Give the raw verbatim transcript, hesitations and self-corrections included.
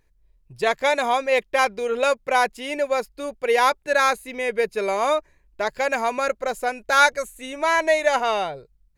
जखन हम एकटा दुर्लभ प्राचीन वस्तु पर्याप्त राशिमे बेचलहुँ तखन हमर प्रसन्नताक सीमा नहि रहल।